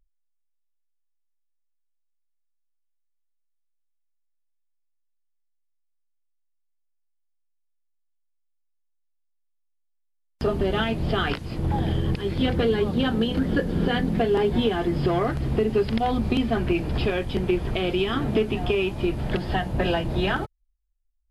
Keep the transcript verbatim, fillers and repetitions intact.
On the right side. Agia Pelagia means Saint Pelagia Resort. There is a small Byzantine church in this area dedicated to Saint Pelagia.